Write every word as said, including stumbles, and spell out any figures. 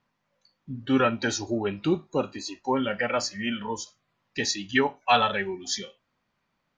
Durante su juventud participó en la Guerra Civil Rusa, que siguió a la Revolución.